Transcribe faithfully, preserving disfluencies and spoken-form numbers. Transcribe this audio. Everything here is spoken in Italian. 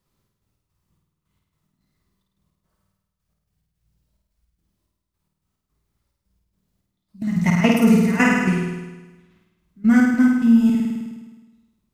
Ma dai, così tardi? Mamma mia.